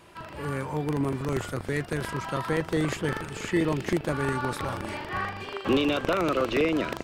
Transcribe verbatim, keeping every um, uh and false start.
E, ogroman broj štafete, jer su štafete išle širom čitave Jugoslavije. Ni na dan rođenja